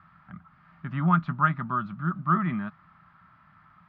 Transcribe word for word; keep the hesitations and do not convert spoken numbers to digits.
If you want to break a bird's brooding nest,